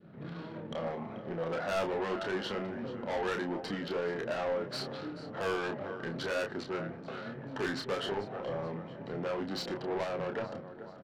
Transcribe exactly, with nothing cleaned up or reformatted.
Um, you know, to have a rotation already with T J, Alex, Herb, and Jack has been pretty special. Um, and now we just get to rely on our guys.